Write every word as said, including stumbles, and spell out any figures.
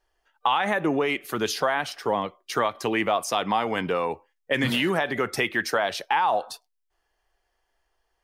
I had to wait for the trash truck truck to leave outside my window, and then you had to go take your trash out.